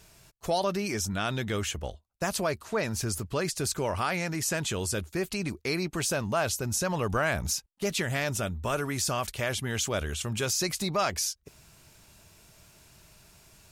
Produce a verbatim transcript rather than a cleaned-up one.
Quality is non-negotiable. That's why Quince is the place to score high-end essentials at fifty to eighty percent less than similar brands. Get your hands on buttery soft cashmere sweaters from just sixty bucks.